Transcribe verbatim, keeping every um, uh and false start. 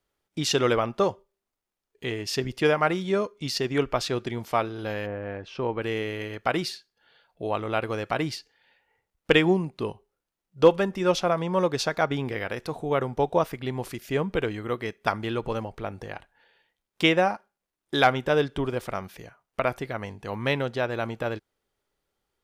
y se lo levantó. Eh, se vistió de amarillo y se dio el paseo triunfal eh, sobre París, o a lo largo de París. Pregunto, dos veintidós ahora mismo lo que saca Vingegaard. Esto es jugar un poco a ciclismo ficción, pero yo creo que también lo podemos plantear. Queda la mitad del Tour de Francia, prácticamente, o menos ya de la mitad del